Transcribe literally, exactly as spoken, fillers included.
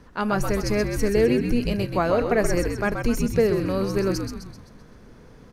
a MasterChef Celebrity en Ecuador para ser partícipe de uno de los